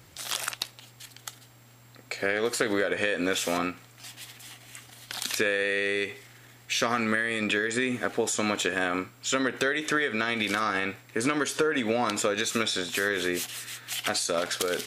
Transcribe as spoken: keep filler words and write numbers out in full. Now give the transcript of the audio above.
Okay, looks like we got a hit in this one. It's a Sean Marion jersey. I pull so much of him. It's number thirty-three of ninety-nine. His number's thirty-one, so I just missed his jersey. That sucks, but